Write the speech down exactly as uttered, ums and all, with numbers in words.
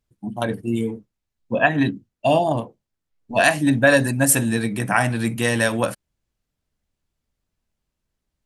ومش عارف ايه. واهل ال- اه واهل البلد، الناس اللي جدعان الرجاله واقفين